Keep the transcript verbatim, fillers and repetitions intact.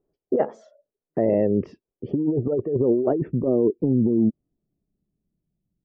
Yes. And he was like, there's a lifeboat in the